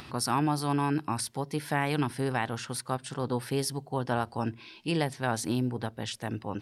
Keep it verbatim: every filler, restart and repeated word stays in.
Az Amazonon, a Spotify-on, a fővároshoz kapcsolódó Facebook oldalakon, illetve az én budapesten pont